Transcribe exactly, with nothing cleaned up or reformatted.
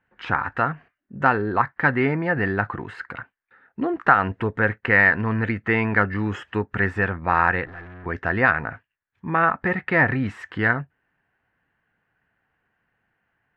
bocciata dall'Accademia della Crusca, non tanto perché non ritenga giusto preservare la lingua italiana, ma perché rischia